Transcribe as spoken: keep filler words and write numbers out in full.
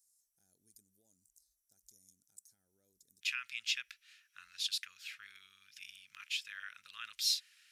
uh, Wigan won that game at Carrow Road in the Championship. And let's just go through the match there and the lineups.